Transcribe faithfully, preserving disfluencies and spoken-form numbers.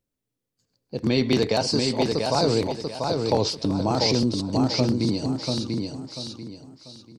It may be the gases may be of the, the firing that caused the Martians inconvenience.